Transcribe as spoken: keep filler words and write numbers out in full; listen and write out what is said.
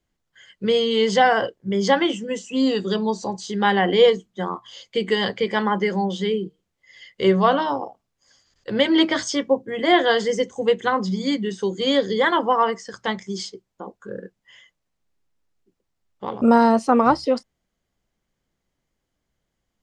Mais, ja- mais jamais je me suis vraiment sentie mal à l'aise, ou bien quelqu'un quelqu'un m'a dérangée. Et voilà. Même les quartiers populaires, euh, je les ai trouvés pleins de vie, de sourires, rien à voir avec certains clichés. Donc, euh, voilà. Bah, ça me rassure.